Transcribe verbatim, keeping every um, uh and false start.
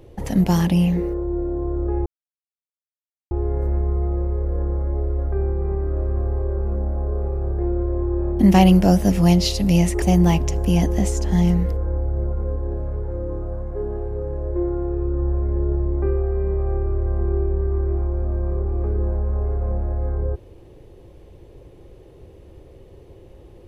and body. Inviting both of which to be as they'd like to be at this time.